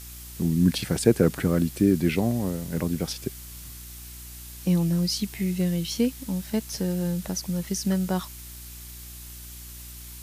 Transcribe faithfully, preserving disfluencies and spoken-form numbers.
multifacette, à la pluralité des gens et à leur diversité. Et on a aussi pu vérifier, en fait, euh, parce qu'on a fait ce même parcours